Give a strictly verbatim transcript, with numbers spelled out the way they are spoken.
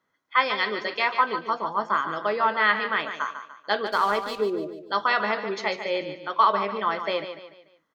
ถ้าอย่างงั้นหนูจะแก้ข้อหนึ่งข้อสองข้อสามแล้วก็ย่อหน้าให้ใหม่ค่ะแล้วหนูจะเอาให้พี่ดูแล้วค่อยเอาไปให้คุณวิชัยเซ็นแล้วก็เอาไปให้พี่น้อยเซ็น